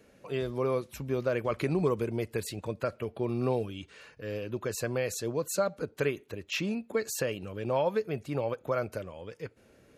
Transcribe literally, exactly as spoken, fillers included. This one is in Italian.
Eh, volevo subito dare qualche numero per mettersi in contatto con noi, eh, dunque sms e WhatsApp tre tre cinque sei nove nove due nove quattro nove e